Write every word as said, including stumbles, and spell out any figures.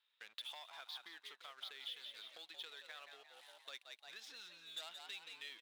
and talk, have spiritual conversations and hold each other accountable. Like, this is nothing new.